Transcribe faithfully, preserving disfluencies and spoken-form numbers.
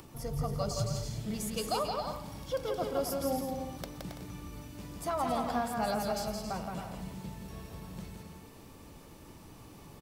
Co kogoś bliskiego? Żeby po prostu cała mąka znalazła się w bagnie.